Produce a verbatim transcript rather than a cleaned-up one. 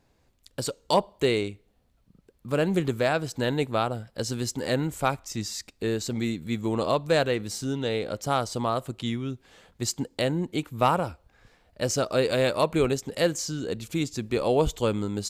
altså opdage, hvordan ville det være, hvis den anden ikke var der? Altså hvis den anden faktisk, øh, som vi, vi vågner op hver dag ved siden af, og tager så meget for givet, hvis den anden ikke var der. Altså, og, og jeg oplever næsten altid, at de fleste bliver overstrømmet med,